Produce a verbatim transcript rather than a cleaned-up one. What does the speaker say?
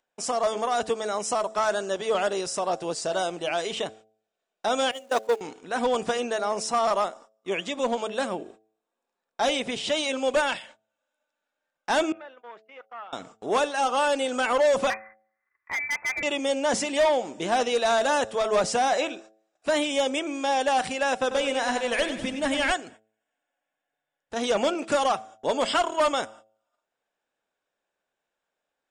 أنصار امرأة من أنصار قال النبي عليه الصلاة والسلام لعائشة: أما عندكم لهو فإن الأنصار يعجبهم اللهو، أي في الشيء المباح، أما الموسيقى والأغاني المعروفة من الناس اليوم بهذه الآلات والوسائل فهي مما لا خلاف بين أهل العلم في النهي عنه، فهي منكرة ومحرمة.